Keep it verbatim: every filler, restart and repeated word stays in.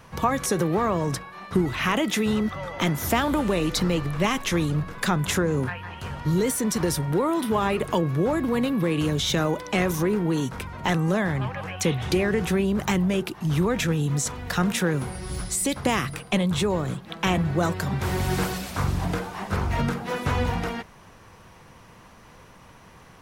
parts of the world who had a dream and found a way to make that dream come true. Listen to this worldwide award-winning radio show every week and learn to dare to dream and make your dreams come true. Sit back and enjoy, and welcome.